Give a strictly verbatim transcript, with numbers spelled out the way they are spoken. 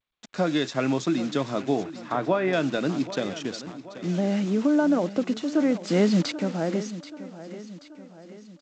솔직하게 잘못을 인정하고 사과해야 한다는 입장을 취했습니다. 네, 이 혼란을 어떻게 추스릴지 좀 지켜봐야겠습니다.